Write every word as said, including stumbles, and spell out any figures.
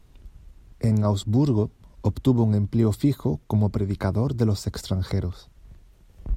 En Augsburgo obtuvo un empleo fijo como predicador de los extranjeros.